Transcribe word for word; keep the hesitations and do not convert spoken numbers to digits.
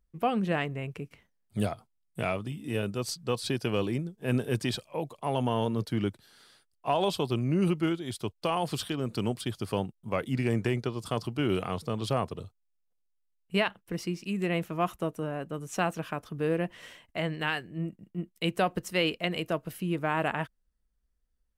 bang zijn, denk ik. Ja, ja, die, ja dat, dat zit er wel in. En het is ook allemaal natuurlijk... Alles wat er nu gebeurt is totaal verschillend ten opzichte van waar iedereen denkt dat het gaat gebeuren aanstaande zaterdag. Ja, precies. Iedereen verwacht dat, uh, dat het zaterdag gaat gebeuren. En nou, n- n- etappe twee en etappe vier waren eigenlijk